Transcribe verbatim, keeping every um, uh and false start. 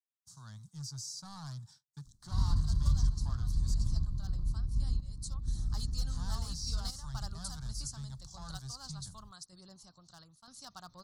suffering is a sign that God has made you part of His kingdom. Contra la infancia y de hecho ahí tienen una ley pionera para luchar precisamente contra todas las formas de violencia contra la infancia para poder